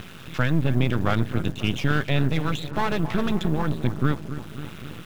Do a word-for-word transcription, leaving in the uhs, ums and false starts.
Friends had made a run for the teacher, and they were spotted coming towards the group.